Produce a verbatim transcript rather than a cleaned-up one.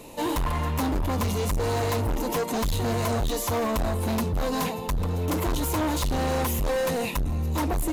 Quando pode dizer que tu tá cheio, hoje sou eu, vem pagar. Porque hoje sou a chefe.